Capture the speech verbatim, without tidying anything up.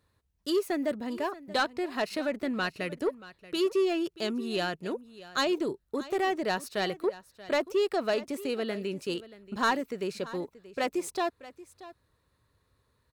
ఈ సందర్భంగా డాక్టర్ హర్షవర్ధన్ మాట్లాడుతూ, పీజీఐఎంఈఆర్ ను ఐదు ఉత్తరాది రాష్ట్రాలకు ప్రత్యేక వైద్య సేవలందించే భారతదేశపు ప్రతిష్ఠాత్మక